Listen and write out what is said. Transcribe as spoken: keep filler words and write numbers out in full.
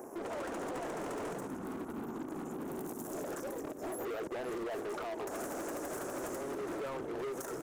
The identity has been compromised. Amy Jones is